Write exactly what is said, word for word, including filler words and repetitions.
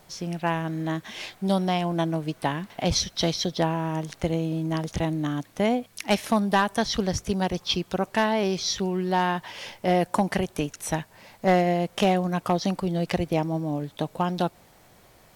Run non è una novità, è successo già altre, in altre annate, è fondata sulla stima reciproca e sulla eh, concretezza, eh, che è una cosa in cui noi crediamo molto. Quando